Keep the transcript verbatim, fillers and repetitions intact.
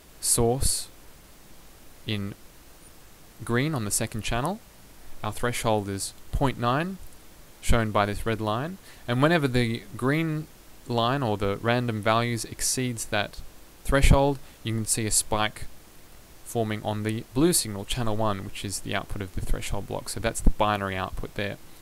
source in green on the second channel. Our threshold is zero point nine, shown by this red line, and whenever the green line or the random values exceeds that threshold, you can see a spike forming on the blue signal, channel one, which is the output of the threshold block. So that's the binary output there.